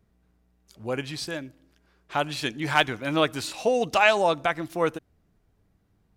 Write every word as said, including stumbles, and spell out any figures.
What did you sin? How did you sin? You had to have. And they're like this whole dialogue back and forth.